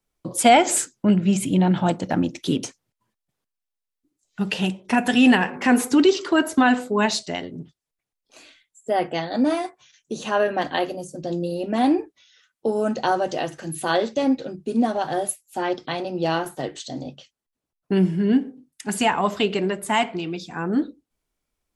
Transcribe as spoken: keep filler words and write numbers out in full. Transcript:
Prozess und wie es Ihnen heute damit geht. Okay, Katharina, kannst du dich kurz mal vorstellen? Sehr gerne. Ich habe mein eigenes Unternehmen und arbeite als Consultant und bin aber erst seit einem Jahr selbstständig. Mhm. Eine sehr aufregende Zeit, nehme ich an.